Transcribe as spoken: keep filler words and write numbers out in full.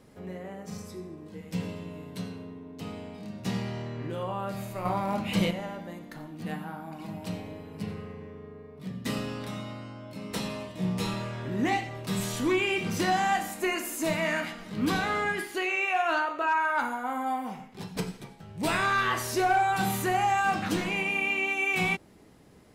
Lord from heaven come down. Let sweet justice and mercy abound. Wash yourself clean.